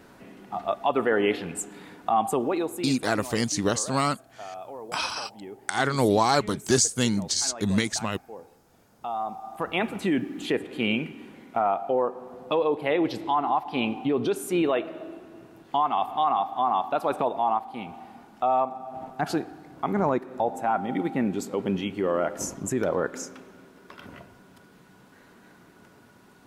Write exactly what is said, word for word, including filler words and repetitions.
uh, other variations. Um, so what you'll see eat at a fancy restaurant. Uh, or a view, I don't know why, but this thing just like it makes my. Um, for amplitude shift keying uh, or O O K, which is on-off keying, you'll just see like on-off, on-off, on-off. That's why it's called on-off keying. Um, actually, I'm gonna like Alt-Tab. Maybe we can just open G Q R X and see if that works.